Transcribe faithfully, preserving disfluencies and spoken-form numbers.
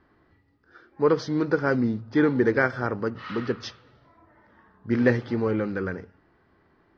moo tax suñ mënta xam yi cëram bi da kaa xaar ba ba jot ci billahi kii mooy l'homme de l'année